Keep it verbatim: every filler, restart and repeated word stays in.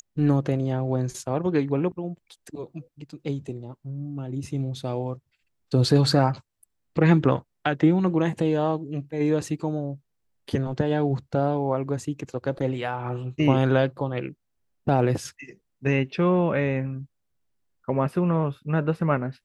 No tenía buen sabor, porque igual lo probé un poquito, un poquito, y tenía un malísimo sabor. Entonces, o sea, por ejemplo, ¿a ti uno alguna vez te ha llegado un pedido así como que no te haya gustado o algo así que te toca pelear con Sí, el, con el tales? sí. De hecho, en- como hace unos, unas dos semanas,